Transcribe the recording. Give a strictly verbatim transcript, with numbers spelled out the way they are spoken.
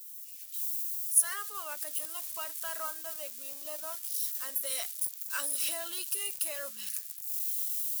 Sharapova cayó en la cuarta ronda de Wimbledon ante Angelique Kerber.